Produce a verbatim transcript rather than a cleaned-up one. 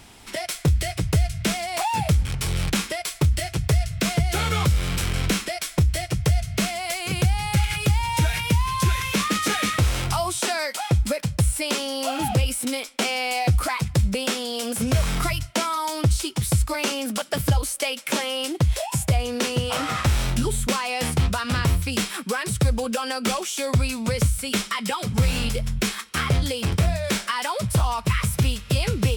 Old shirt, ripped seams, basement air, cracked beams, milk crate thrown, cheap screens, but the flow stay clean, stay mean. Loose wires by my feet, rhyme scribbled on a grocery receipt. I don't read, I leap, I don't talk, I speak in beat.